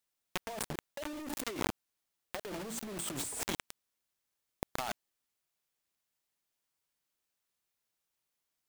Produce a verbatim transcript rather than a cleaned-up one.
Because the only thing that a Muslim should see